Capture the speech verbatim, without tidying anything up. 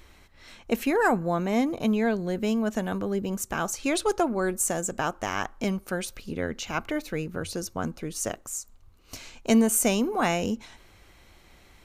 If you're a woman and you're living with an unbelieving spouse, here's what the word says about that in First Peter chapter three, verses one through six. In the same way,